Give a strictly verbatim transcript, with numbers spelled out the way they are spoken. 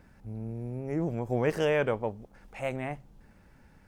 อืมนี่ผมผมไม่เคยเดี๋ยวแบบแพงไหม